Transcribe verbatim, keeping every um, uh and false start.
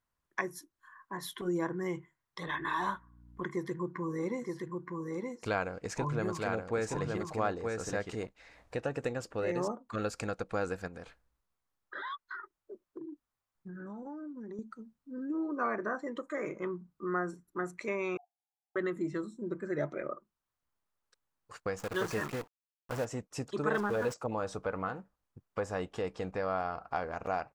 a, a estudiarme de, de la nada, porque tengo poderes, que tengo poderes. Claro, es que el problema es que Obvio, no puedes elegir obvio que no cuáles. puedes O sea elegir. que, ¿qué tal que tengas poderes Peor. con los que no te puedas defender? No, marica. No, la verdad siento que en- más, más que beneficioso, siento que sería peor. Uf, puede ser, No porque es sé. que, o sea, si, si tú Y para tuvieras rematar, poderes como de Superman, pues ahí que, ¿quién te va a agarrar?